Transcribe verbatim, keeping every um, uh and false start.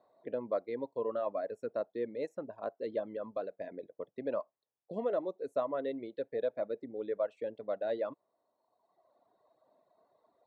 ඉටම් වගේම කොරෝනා වෛරස තත්ත්වය මේ සඳහාත් යම් යම් බලපෑම් එල්ල කොට තිබෙනවා. කොහොම නමුත් සාමාන්‍යයෙන් මීට පෙර පැවති මූල්‍ය වර්ෂයන්ට වඩා යම්